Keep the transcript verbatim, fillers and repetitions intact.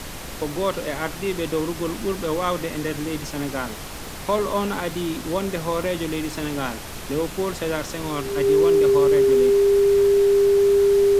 ko goto e ardiɓe dowrugol ɓurɓe wawde e nder leydi Sénégal. Hol on adi wonde hoorejo leydi Sénégal. Léopold Sédar Senghor adi wonde hoorejo leydi